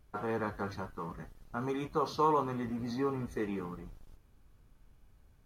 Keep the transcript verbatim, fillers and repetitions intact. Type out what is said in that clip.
Era calciatore, ma militò solo nelle divisioni inferiori.